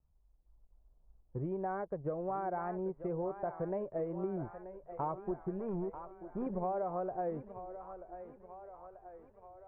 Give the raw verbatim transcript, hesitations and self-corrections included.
रीनाक जौआ रानी सेहो तखनहि अयलीह आ पुछलीह, की भऽ रहल अछि?